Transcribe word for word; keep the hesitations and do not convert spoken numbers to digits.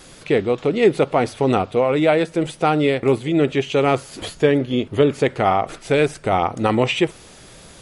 To nie wiem, co Państwo na to, ale ja jestem w stanie rozwinąć jeszcze raz wstęgi w L C K, w C S K, na moście